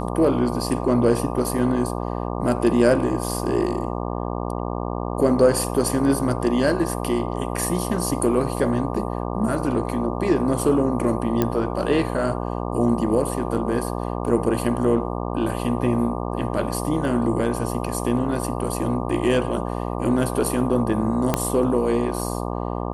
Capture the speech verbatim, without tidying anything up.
actual, es decir, cuando hay situaciones materiales, eh, cuando hay situaciones materiales que exigen psicológicamente más de lo que uno pide, no solo un rompimiento de pareja o un divorcio tal vez, pero por ejemplo la gente en, en Palestina o en lugares así que estén en una situación de guerra, en una situación donde no solo es